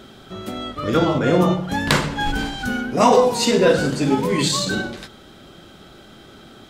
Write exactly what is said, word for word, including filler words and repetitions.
没用啊，没用啊。然后现在是这个玉石，